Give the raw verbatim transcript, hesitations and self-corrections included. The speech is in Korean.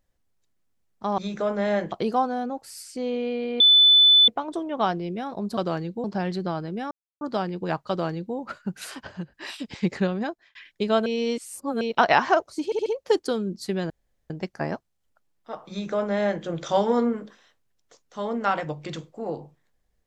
어, 이거는 이거는 혹시 빵 종류가 아니면 엄청도 아니고 달지도 않으면 호로도 아니고 약과도 아니고 그러면 이거는 이 선이 아 야, 혹시 힌- 힌트 좀 주면 안 될까요? 어, 이거는 좀 더운, 더운 날에 먹기 좋고,